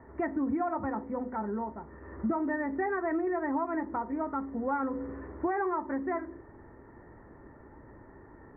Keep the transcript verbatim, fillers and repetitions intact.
que surgió la Operación Carlota, donde decenas de miles de jóvenes patriotas cubanos fueron a ofrecer